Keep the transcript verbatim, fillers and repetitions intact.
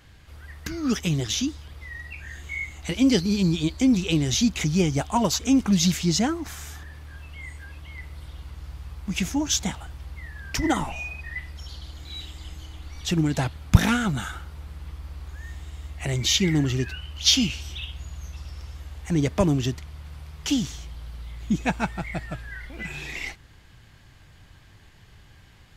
puur energie. En in die, in, die, in die energie creëer je alles, inclusief jezelf. Moet je je voorstellen. Toen al. Ze noemen het daar prana. En in China noemen ze het chi. En in Japan noemen ze het ki. Ja.